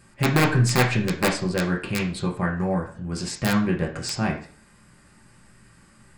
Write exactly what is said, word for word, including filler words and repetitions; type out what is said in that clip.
had no conception that vessels ever came so far north and was astounded at the sight.